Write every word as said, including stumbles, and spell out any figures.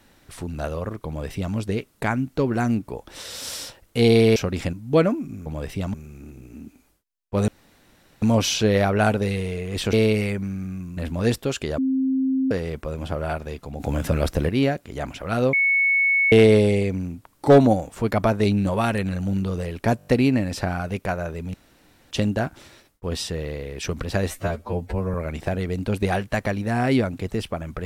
fundador, como decíamos, de Canto Blanco. Eh, su origen, bueno, como decíamos, podemos eh, hablar de esos eh, modestos, que ya eh, podemos hablar de cómo comenzó en la hostelería, que ya hemos hablado, eh, cómo fue capaz de innovar en el mundo del catering en esa década de mil novecientos ochenta. Pues eh, su empresa destacó por organizar eventos de alta calidad y banquetes para empresas